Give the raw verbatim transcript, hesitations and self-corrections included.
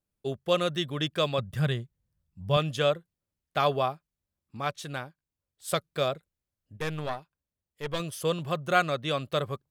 ଉପନଦୀଗୁଡ଼ିକ ମଧ୍ୟରେ ବଞ୍ଜର୍, ତାୱା, ମାଚ୍‌ନା, ଶକ୍କର୍, ଡେନ୍ୱା ଏବଂ ସୋନ୍‌ଭଦ୍ରା ନଦୀ ଅନ୍ତର୍ଭୁକ୍ତ ।